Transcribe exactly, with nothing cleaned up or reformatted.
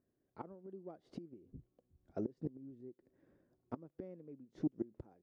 I don't really watch T V. I listen to music. I'm a fan of maybe two, three podcasts.